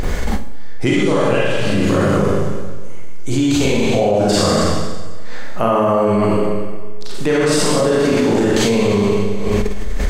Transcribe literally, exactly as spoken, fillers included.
He was our best key friend. He came all the time. Um, there were some other people that came